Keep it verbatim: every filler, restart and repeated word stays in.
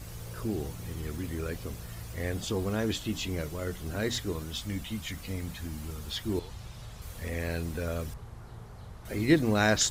cool, and you really like them. And so when I was teaching at Wyerton High School, this new teacher came to uh, the school, and uh, he didn't last